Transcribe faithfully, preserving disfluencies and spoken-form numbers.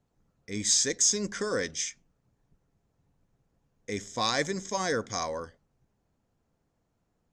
a six in courage, a five in firepower,